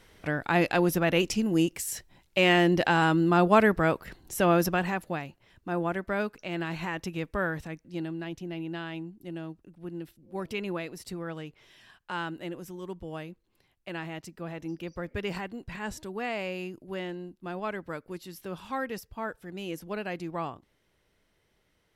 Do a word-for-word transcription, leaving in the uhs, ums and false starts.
I, I was about eighteen weeks and um, my water broke. So I was about halfway. My water broke and I had to give birth. I, you know, nineteen ninety-nine, you know, wouldn't have worked anyway. It was too early. Um, and it was a little boy and I had to go ahead and give birth, but it hadn't passed away when my water broke, which is the hardest part for me is what did I do wrong?